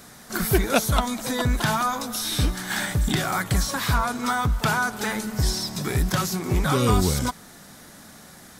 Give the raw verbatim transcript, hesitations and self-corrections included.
Could feel something else. Yeah, I guess I had my bad days, but it doesn't mean I lost my